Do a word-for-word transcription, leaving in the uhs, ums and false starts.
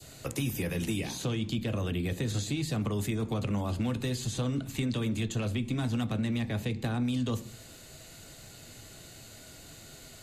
Noticia del día. Soy Quique Rodríguez. Eso sí, se han producido cuatro nuevas muertes. Son ciento veintiocho las víctimas de una pandemia que afecta a mil doce.